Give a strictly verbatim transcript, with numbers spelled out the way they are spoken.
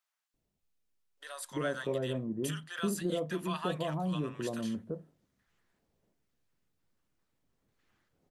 Biraz Biraz kolaydan gideyim. kolaydan gideyim. Türk lirası Türk ilk lirası defa ilk hangi defa yıl hangi yıl kullanılmıştır? kullanılmıştır?